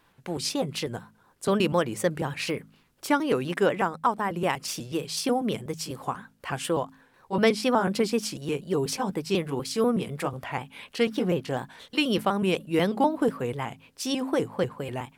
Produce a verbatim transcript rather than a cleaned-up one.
不限制呢？总理莫里森表示，将有一个让澳大利亚企业休眠的计划。他说，我们希望这些企业有效地进入休眠状态，这意味着另一方面员工会回来，机会会回来，